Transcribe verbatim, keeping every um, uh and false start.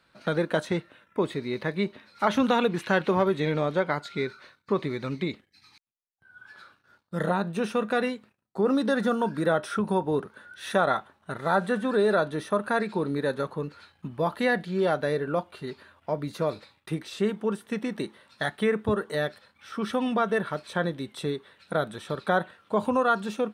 আপনাদের কাছে পৌঁছে দিয়ে থাকি। আসুন তাহলে বিস্তারিতভাবে জেনে নেওয়া যাক আজকের প্রতিবেদনটি। রাজ্য সরকারি কর্মীদের জন্য বিরাট সুখবর। সারা রাজ্য জুড়ে রাজ্য সরকারি কর্মীরা যখন বকেয়া ডিএ আদায়ের লক্ষ্যে অবিচল, ঠিক সেই পরিস্থিতিতে একের পর এক সুসংবাদের হাতছানি দিচ্ছে রাজ্য সরকার। কখনো রাজ্য সরকার